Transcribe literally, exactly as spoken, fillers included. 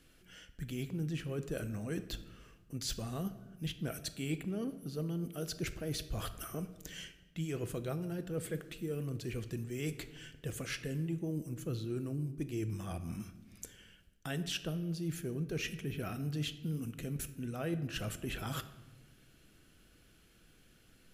begegnen sich heute erneut, und zwar nicht mehr als Gegner, sondern als Gesprächspartner, die ihre Vergangenheit reflektieren und sich auf den Weg der Verständigung und Versöhnung begeben haben. Einst standen sie für unterschiedliche Ansichten und kämpften leidenschaftlich hart